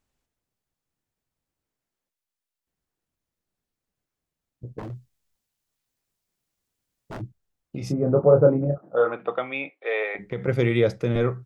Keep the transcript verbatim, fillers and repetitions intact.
Ok. Y siguiendo por esa línea, a ver, me toca a mí. Eh, ¿qué preferirías? ¿Tener